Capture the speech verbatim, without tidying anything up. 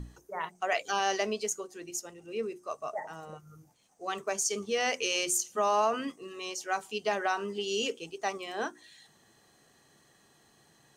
Yeah. All right. Uh, let me just go through this one dulu. We've got about yeah. um, one question here is from Miss Rafidah Ramli. Okay, dia tanya,